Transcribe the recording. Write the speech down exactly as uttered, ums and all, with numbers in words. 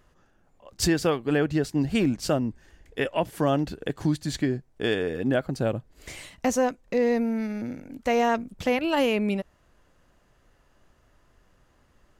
til at så lave de her sådan helt sådan uh, upfront akustiske uh, nærkoncerter? Altså, øhm, da jeg planlagde mine